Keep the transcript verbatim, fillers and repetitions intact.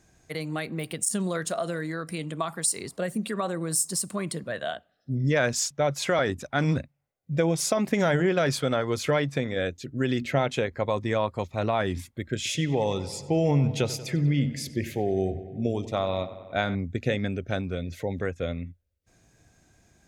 might make it similar to other European democracies. But I think your mother was disappointed by that. Yes, that's right. And there was something I realized when I was writing it, really tragic about the arc of her life, because she was born just two weeks before Malta um, became independent from Britain.